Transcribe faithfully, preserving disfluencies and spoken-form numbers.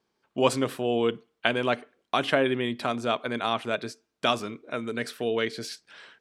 wasn't a forward, and then like I traded him and he tons up, and then after that just doesn't, and the next four weeks just